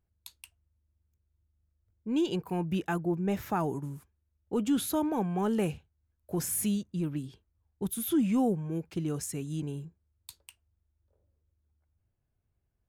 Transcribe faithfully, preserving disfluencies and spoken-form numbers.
Ní nǹkan bíi aago mẹ́fà òru, ojú sánmọ̀ mọ́lẹ̀, kò sí ìrì, òtútù yóò mú kílẹ̀ ọ̀sẹ̀ yìí ni.